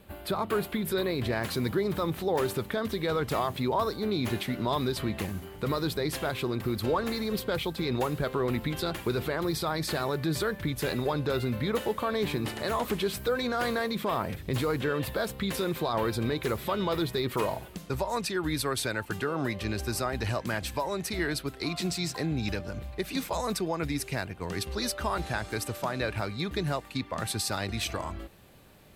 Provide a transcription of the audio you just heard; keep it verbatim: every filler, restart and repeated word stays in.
Topper's Pizza in Ajax and the Green Thumb Florist have come together to offer you all that you need to treat Mom this weekend. The Mother's Day special includes one medium specialty and one pepperoni pizza with a family-size salad, dessert pizza, and one dozen beautiful carnations, and all for just thirty-nine ninety-five. Enjoy Durham's best pizza and flowers and make it a fun Mother's Day for all. The Volunteer Resource Center for Durham Region is designed to help match volunteers with agencies in need of them. If you fall into one of these categories, please contact us to find out how you can help keep our society strong.